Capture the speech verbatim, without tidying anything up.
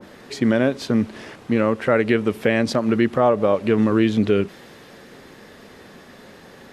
sixty minutes and, you know, try to give the fans something to be proud about, give them a reason to